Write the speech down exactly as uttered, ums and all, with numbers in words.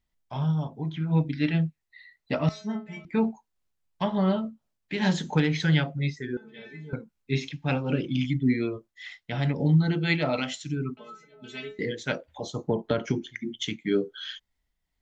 Aa, o gibi hobilerim ya aslında pek yok ama birazcık koleksiyon yapmayı seviyorum ya, bilmiyorum. Eski paralara ilgi duyuyorum. Yani onları böyle araştırıyorum bazen. Özellikle mesela pasaportlar çok ilgimi çekiyor.